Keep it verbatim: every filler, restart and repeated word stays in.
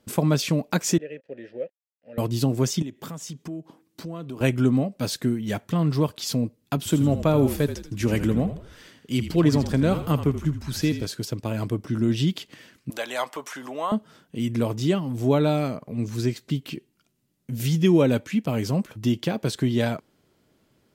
formation accélérée pour les joueurs en leur disant voici les principaux points de règlement, parce qu'il y a plein de joueurs qui sont absolument pas au fait du règlement. Et pour les entraîneurs, un peu plus poussés, parce que ça me paraît un peu plus logique, d'aller un peu plus loin et de leur dire, voilà, on vous explique vidéo à l'appui, par exemple, des cas, parce qu'il y a